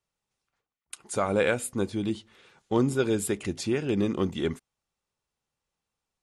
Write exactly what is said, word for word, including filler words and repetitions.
Zuallererst natürlich unsere Sekretärinnen und die Empfänger